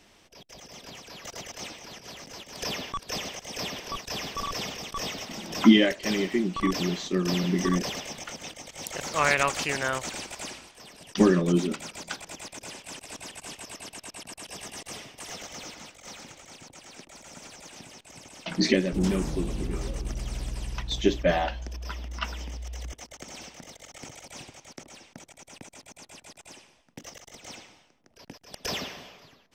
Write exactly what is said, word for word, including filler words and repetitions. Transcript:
Yeah, Kenny, if you can queue for this server, that'd be great. Alright, I'll queue now. We're gonna lose it. These guys have no clue what they're doing. It's just bad.